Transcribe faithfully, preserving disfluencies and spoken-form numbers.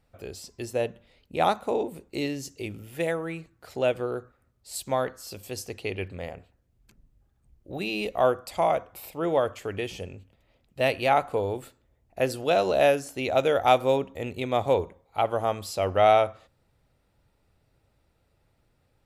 this is that Yaakov is a very clever, smart, sophisticated man. We are taught through our tradition that Yaakov, as well as the other Avot and Imahot, Abraham, Sarah,